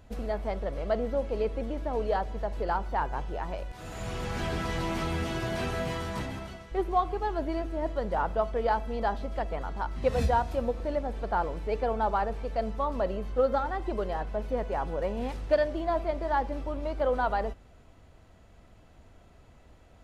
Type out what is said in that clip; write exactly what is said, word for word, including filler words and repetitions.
Centre में मरीजों के लिए तिब्बी सहूलियात की तफसीलात से आगाह किया है। इस मौके पर वजीर सेहत पंजाब डॉक्टर यास्मीन राशिद का कहना था कि पंजाब के मुख्तलिफ अस्पतालों से कोरोना वायरस के कंफर्म मरीज रोजाना की बुनियाद पर सेहतयाब हो रहे हैं। करंटीना सेंटर राजनपुर में कोरोना वायरस